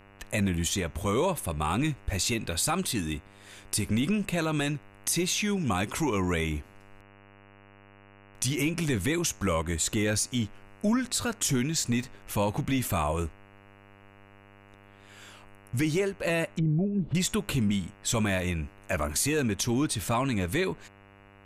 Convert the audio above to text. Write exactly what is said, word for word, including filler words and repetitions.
analysere prøver fra mange patienter samtidig. Teknikken kalder man Tissue Microarray. De enkelte vævsblokke skæres i ultratynde snit for at kunne blive farvet. Ved hjælp af immunhistokemi, som er en avanceret metode til farvning af væv,